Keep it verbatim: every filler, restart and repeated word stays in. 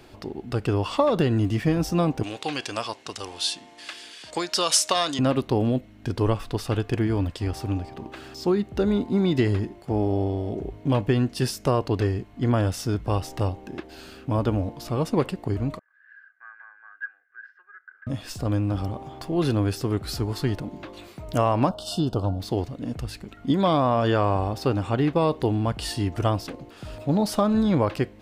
だけどハーデンにディフェンスなんて求めてなかっただろうし、こいつはスターになると思ってドラフトされてるような気がするんだけど、そういった意味でこう、まあ、ベンチスタートで今やスーパースターって、まあでも探せば結構いるんか。ね、スタメンながら当時のウェストブルックすごすぎたもん。ああ、マキシーとかもそうだね、確かに。今やそうだね、ハリバートン、マキシー、ブランソン、このさんにんは結